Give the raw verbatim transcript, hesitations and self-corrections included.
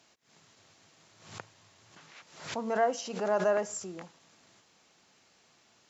умирающие города россии